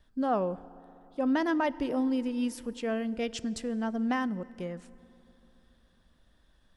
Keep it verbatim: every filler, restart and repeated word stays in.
No, your manner might be only the ease which your engagement to another man would give.